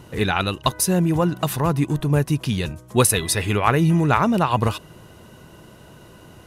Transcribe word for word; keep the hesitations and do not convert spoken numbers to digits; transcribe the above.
على الأقسام والأفراد أوتوماتيكيا، وسيسهل عليهم العمل عبر